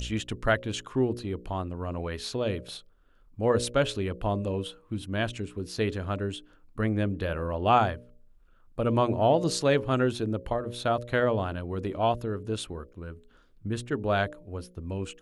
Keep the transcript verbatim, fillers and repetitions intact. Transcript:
used to practice cruelty upon the runaway slaves, more especially upon those whose masters would say to hunters, "Bring them dead or alive." But among all the slave hunters in the part of South Carolina where the author of this work lived, Mister Black was the most